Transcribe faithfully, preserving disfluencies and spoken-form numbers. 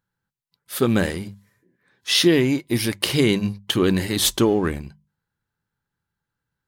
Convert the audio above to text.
For me, she is akin to an historian.